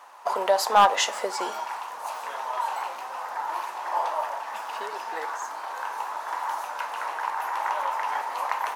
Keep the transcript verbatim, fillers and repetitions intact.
Das Magische für sie. Vielflex.